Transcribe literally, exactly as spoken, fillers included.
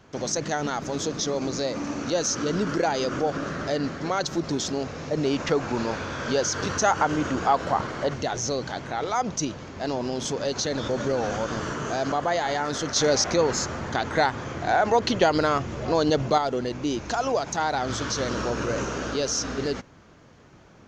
to second half nso kire omo say yes ye ni bra ye bo and match photos no na etwa gu no yes Peter Amidu Akwa e dazzle kakra Lamptey and ono nso e kire ne bobre wo ho no um baba ya ya nso kire skills kakra um Rocky Dwamena no onye bad on a day Kalu Atara nso kire ne bobre yes in a